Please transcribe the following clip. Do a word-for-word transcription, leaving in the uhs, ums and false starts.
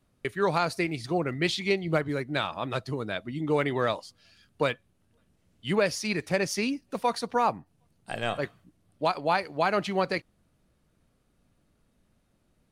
if you're Ohio State and he's going to Michigan, you might be like, no, nah, I'm not doing that. But you can go anywhere else. But U S C to Tennessee, the fuck's the problem? I know. Like, why, why, why don't you want that?